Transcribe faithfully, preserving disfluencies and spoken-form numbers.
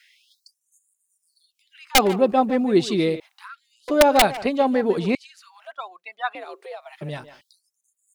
ကိုလွှဲပြောင်းပေးမှုတွေရှိတယ်။ဆိုရကထိန်းချောင်းပေးဖို့အရေးကြီးဆိုလက်တော်ကိုတင်ပြခဲ့တာကိုတွေ့ရပါတယ်ခင်ဗျာ